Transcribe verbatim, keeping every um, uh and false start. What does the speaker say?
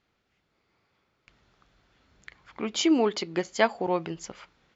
включи мультик в гостях у робинсов